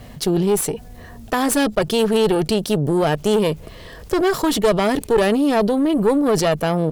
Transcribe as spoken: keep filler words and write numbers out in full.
چولہے سے تازہ پکی ہوئی روٹی کی بو آتی ہے تو میں خوشگوار پرانی یادوں میں گم ہو جاتا ہوں۔